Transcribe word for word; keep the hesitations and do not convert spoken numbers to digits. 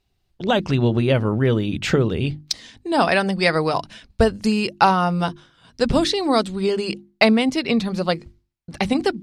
likely will we ever really, truly. No, I don't think we ever will. But the um, the potioning world really, I meant it in terms of like, I think the